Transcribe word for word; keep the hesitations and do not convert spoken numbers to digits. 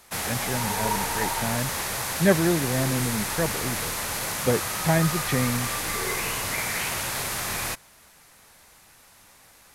adventuring and having a great time. Never really ran into any trouble either. But times have changed.